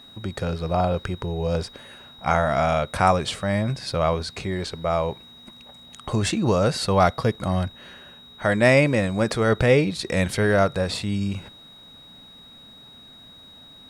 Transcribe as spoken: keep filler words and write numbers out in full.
because a lot of people was our uh, college friends. So I was curious about who she was. So I clicked on her name and went to her page and figured out that she